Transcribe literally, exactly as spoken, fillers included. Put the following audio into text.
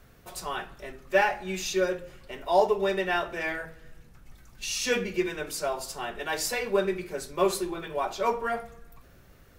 time, and that you should, and all the women out there should be giving themselves time. And I say women because mostly women watch Oprah.